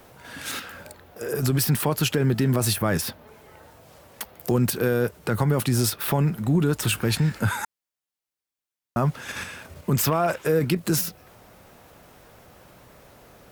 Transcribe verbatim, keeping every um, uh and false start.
äh, so ein bisschen vorzustellen mit dem, was ich weiß. Und äh, da kommen wir auf dieses von Gude zu sprechen. Und zwar äh, gibt es